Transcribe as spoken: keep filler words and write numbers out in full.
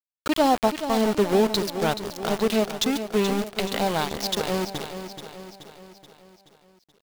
Could I but find the Waters brothers, I would have two Queen and allies to aid me.